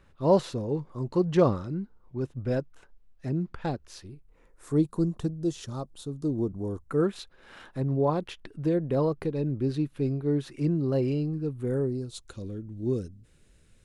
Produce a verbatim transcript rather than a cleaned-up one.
Also, Uncle John, with Beth and Patsy, frequented the shops of the woodworkers and watched their delicate and busy fingers inlaying the various colored wood.